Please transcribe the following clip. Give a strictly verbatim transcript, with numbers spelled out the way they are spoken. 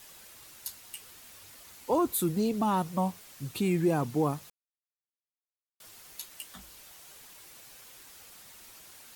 otu n'ime anọ nke iri abụọ